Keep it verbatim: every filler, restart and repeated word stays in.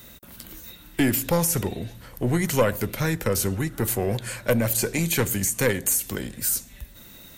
If possible, we'd like the papers a week before and after each of these dates, please.